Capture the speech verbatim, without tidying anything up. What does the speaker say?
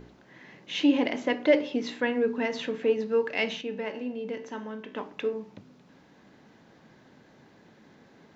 She had accepted his friend request through Facebook as she badly needed someone to talk to.